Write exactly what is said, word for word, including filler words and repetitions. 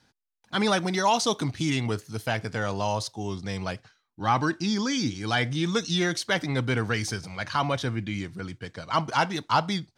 I mean, like when you're also competing with the fact that there are law schools named like Robert E. Lee, like you look, you're expecting a bit of racism. Like how much of it do you really pick up? I'm, I'd be, I'd be,